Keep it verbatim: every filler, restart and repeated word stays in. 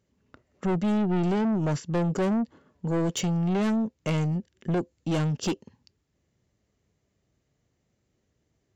Rudy William Mosbergen, Goh Cheng Liang, and Look Yan Kit.